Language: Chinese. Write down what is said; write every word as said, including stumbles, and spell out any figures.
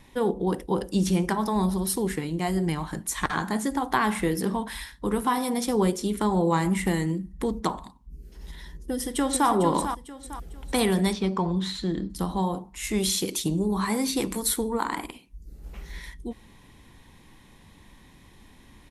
就我我以前高中的时候数学应该是没有很差，但是到大学之后，我就发现那些微积分我完全不懂。就是就算我背了那些公式之后去写题目，我还是写不出来。